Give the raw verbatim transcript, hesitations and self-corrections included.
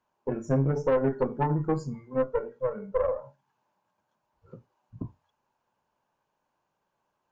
El centro está abierto al público sin ninguna tarifa de entrada.